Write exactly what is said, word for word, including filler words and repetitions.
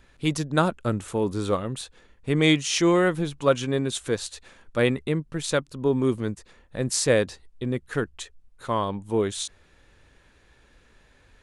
He did not unfold his arms. He made sure of his bludgeon in his fist by an imperceptible movement, and said in a curt, calm voice,